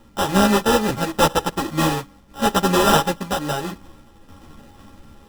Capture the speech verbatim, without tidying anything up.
ต่างหน้ามันก็ยังเห็นทำตัวปกติอยู่ถ้าจะไปรู้ว่าเราจะคิดแบบนั้น